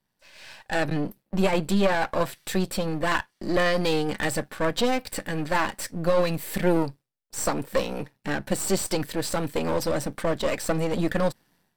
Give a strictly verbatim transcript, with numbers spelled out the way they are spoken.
Um, the idea of treating that learning as a project and that going through something, uh, persisting through something also as a project, something that you can also